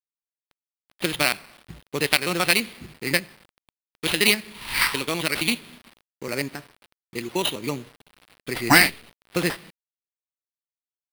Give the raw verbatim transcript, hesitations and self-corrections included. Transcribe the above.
Entonces, para contestar de dónde va a salir, pues saldría de lo que vamos a recibir por la venta del lujoso avión presidencial. Entonces,